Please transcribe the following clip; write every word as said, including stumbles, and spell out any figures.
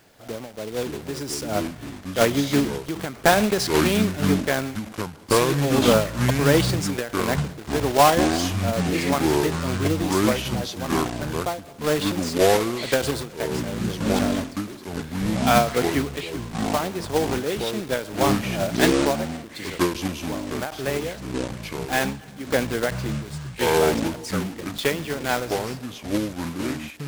demo, by the way. This is uh, uh, you you you can pan the screen and you can see all the operations, and they're connected with little wires. Uh, this one is a bit unwieldy, so it has one hundred twenty-five operations. Uh, there's also text editors, which I like to use. Uh, but you, if you find this whole relation, there's one uh, end product, which is a well, map layer, and you can directly use the visualize that. So you can change your analysis.